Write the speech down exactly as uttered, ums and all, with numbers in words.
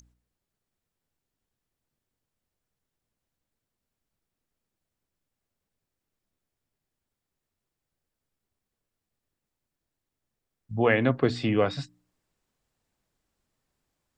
Bueno, pues si vas a...